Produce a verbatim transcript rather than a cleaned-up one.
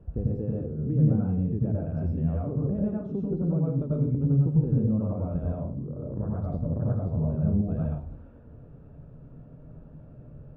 viemään niin tytärtä sinne. Ja heidän suhteessa vaikuttaa kyllä suhteellisen normaalilta ja rakastavalta ja muuta.